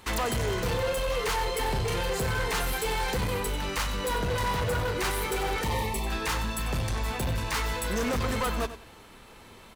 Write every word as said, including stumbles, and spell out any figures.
Не наплевать на...